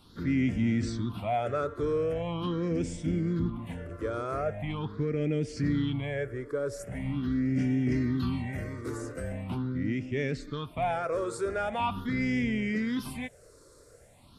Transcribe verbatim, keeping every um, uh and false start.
φύγει σου θάνατός σου, γιατί ο χρόνος είναι δικαστής. Είχες το θάρρος να μ' αφήσεις